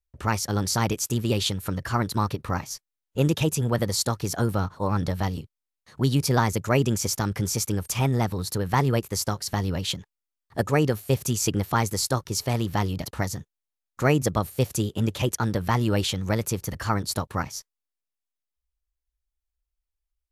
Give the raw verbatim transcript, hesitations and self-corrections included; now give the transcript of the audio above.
price alongside its deviation from the current market price, indicating whether the stock is over or undervalued. We utilize a grading system consisting of ten levels to evaluate the stock's valuation. A grade of fifty signifies the stock is fairly valued at present. Grades above fifty indicate undervaluation relative to the current stock price.